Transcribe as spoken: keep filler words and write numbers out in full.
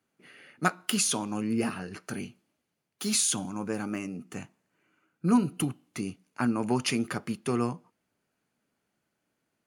Ma chi sono gli altri? Chi sono veramente? Non tutti hanno voce in capitolo?